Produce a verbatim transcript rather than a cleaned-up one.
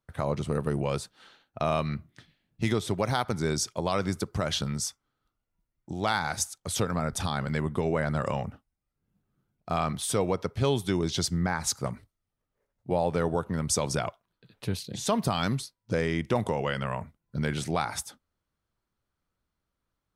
psychologist, whatever he was. Um, he goes, so what happens is a lot of these depressions last a certain amount of time and they would go away on their own. Um, so what the pills do is just mask them while they're working themselves out. Interesting. Sometimes they don't go away on their own and they just last.